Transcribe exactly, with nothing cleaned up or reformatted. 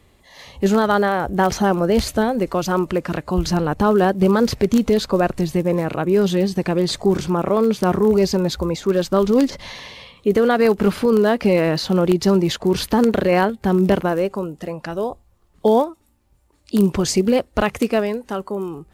És una dona d'alçada modesta, de cos ample que recolza en la taula, de mans petites cobertes de venes rabioses, de cabells curts marrons, d'arrugues en les comissures dels ulls, i té una veu profunda que sonoritza un discurs tan real, tan verdader com trencador o impossible, pràcticament tal com